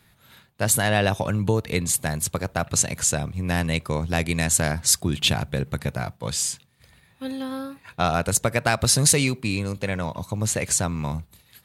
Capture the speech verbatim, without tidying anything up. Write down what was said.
Tapos naalala ko, on both instance, pagkatapos ng exam, hinanay ko, lagi nasa school chapel pagkatapos. Wala. Uh, tapos pagkatapos nung sa U P, nung tinanong, oh, kamusta exam mo?